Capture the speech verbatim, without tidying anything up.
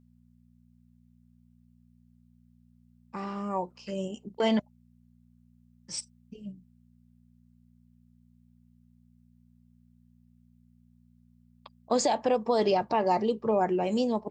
Ah, ok. Bueno, sí. O sea, pero podría pagarlo y probarlo ahí mismo.